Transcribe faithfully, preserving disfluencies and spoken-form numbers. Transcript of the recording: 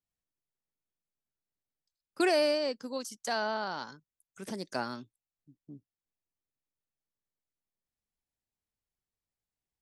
그래, 그거 진짜 그렇다니까. 음.